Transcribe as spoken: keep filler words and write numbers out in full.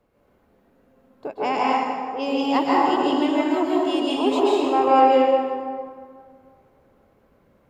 তো এই এখন এই ডিমের মধ্যে আমি দিয়ে দিব শিশি বাগার